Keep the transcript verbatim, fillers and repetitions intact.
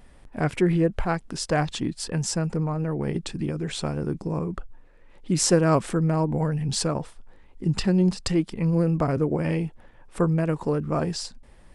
After he had packed the statutes and sent them on their way to the other side of the globe, he set out for Melbourne himself, intending to take England by the way for medical advice.